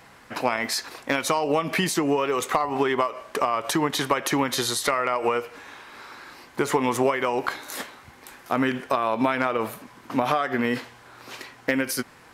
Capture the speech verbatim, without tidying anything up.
planks, and it's all one piece of wood. It was probably about uh, two inches by two inches to start out with. This one was white oak. I made uh, mine out of mahogany, and it's